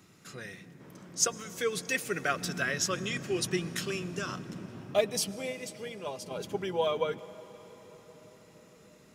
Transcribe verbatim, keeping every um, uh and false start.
clear. Something feels different about today. It's like Newport's being cleaned up. I had this weirdest dream last night. It's probably why I woke